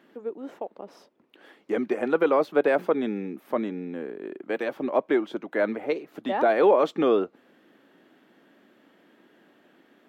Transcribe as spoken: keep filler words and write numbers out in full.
du vil udfordres? Jamen, det handler vel også, hvad det er for en, for en, øh, hvad det er for en oplevelse, du gerne vil have. Fordi ja. der er jo også noget...